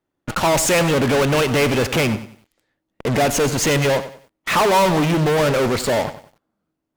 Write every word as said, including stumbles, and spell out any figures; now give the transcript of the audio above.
calls Samuel to go anoint David as king. And God says to Samuel, how long will you mourn over Saul?